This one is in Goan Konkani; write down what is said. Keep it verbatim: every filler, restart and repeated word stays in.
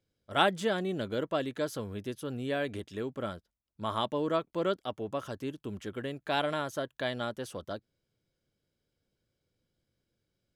राज्य आनी नगरपालिका संहितेचो नियाळ घेतले उपरांत, महापौराक परत आपोवपाखातीर तुमचेकडेन कारणां आसात काय ना तें स्वताक